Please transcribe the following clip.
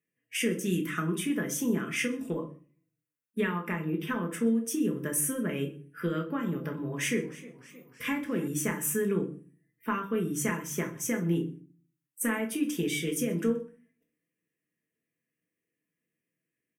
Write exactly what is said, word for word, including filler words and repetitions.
设计堂区的信仰生活，要敢于跳出既有的思维和惯有的模式，开拓一下思路，发挥一下想象力，在具体实践中